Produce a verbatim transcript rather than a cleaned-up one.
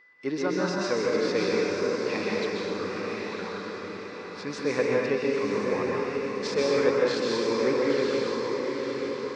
It is unnecessary to say that the little canyons were perfect in order. Since they had been taken from the water, the sailor had bestowed a great deal of